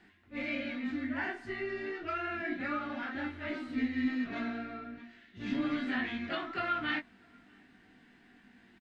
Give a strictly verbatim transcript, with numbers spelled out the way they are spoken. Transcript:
Et je vous l'assure, il y aura de la fraîcheur. Je vous invite encore à